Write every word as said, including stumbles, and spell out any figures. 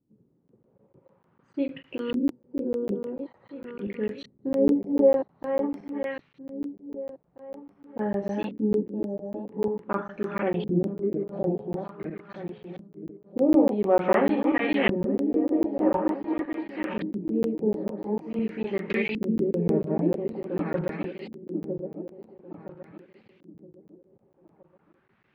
siebzehn, siebzig, ach, die kann ich nicht, die kann ich nicht, die kann ich nicht. Nun, die Wahrscheinlichkeit, wie viele Bücher